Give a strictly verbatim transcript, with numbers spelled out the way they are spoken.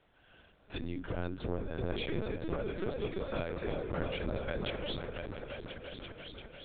The new guns were then issued by the Society of Merchant Adventures.